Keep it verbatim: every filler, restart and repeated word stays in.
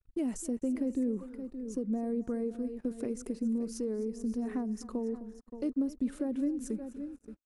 Yes, I think I do, said Mary bravely, her face getting more serious and her hands cold. It must be Fred Vincy.